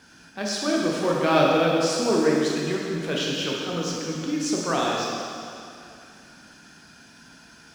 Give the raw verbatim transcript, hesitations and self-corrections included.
I swear before God that I will so arrange that your confession shall come as a complete surprise.